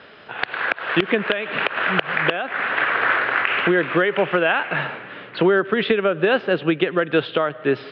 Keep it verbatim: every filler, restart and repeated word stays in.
You can thank Beth. We are grateful for that. So we're appreciative of this as we get ready to start this